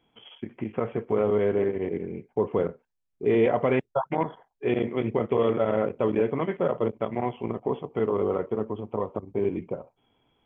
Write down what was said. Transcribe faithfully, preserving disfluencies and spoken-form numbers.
Sí, quizás se pueda ver eh, por fuera. Eh, aparentamos, eh, en cuanto a la estabilidad económica, aparentamos una cosa, pero de verdad que la cosa está bastante delicada.